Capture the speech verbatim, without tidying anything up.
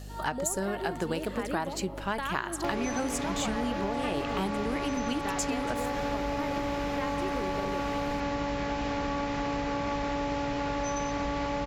Episode of the Wake Up with Gratitude podcast. I'm your host, Julie Boyer, and we're in week two of